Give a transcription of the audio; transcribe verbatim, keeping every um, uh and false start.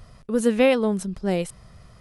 It was a very lonesome place.